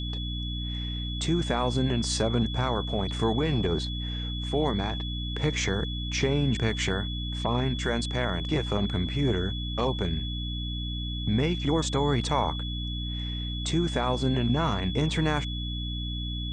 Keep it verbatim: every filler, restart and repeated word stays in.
two thousand seven PowerPoint for Windows. Format, picture, change picture, find transparent GIF on computer, open. Make your story talk. two thousand nine International